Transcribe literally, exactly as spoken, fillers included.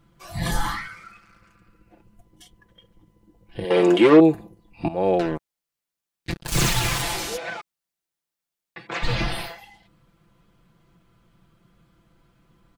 And you move.